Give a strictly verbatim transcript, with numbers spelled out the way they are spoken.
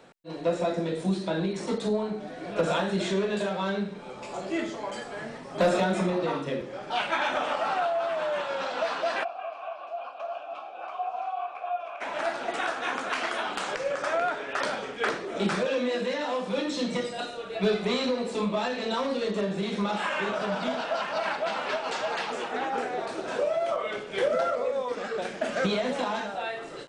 Das hatte mit Fußball nichts zu tun. Das einzig Schöne daran, das Ganze mitnehmen, Tim. Ich würde mir sehr auch wünschen, Tim, dass du die Bewegung zum Ball genauso intensiv machst wie zum Team. Die erste Halbzeit